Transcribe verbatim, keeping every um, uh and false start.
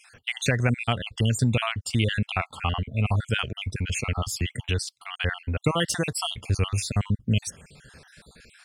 check them out at dancing dog t n dot com, and I'll have that linked in the show notes so you can just go there and go right to that site because those sound amazing.